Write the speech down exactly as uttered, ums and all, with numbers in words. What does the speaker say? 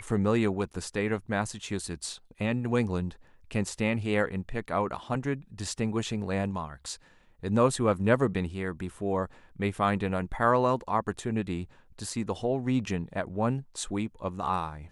familiar with the state of Massachusetts and New England can stand here and pick out a hundred distinguishing landmarks, and those who have never been here before may find an unparalleled opportunity to see the whole region at one sweep of the eye.